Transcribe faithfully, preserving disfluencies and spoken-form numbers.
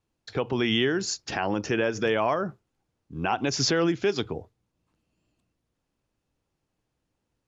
couple of years, talented as they are, not necessarily physical.